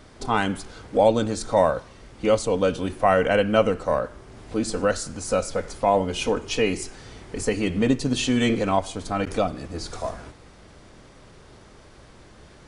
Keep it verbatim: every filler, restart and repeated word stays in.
times while in his car. He also allegedly fired at another car. Police arrested the suspect following a short chase. They say he admitted to the shooting and officers found a gun in his car.